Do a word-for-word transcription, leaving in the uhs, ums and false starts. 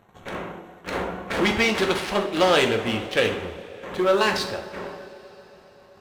We've been to the front line of the chain, to Alaska.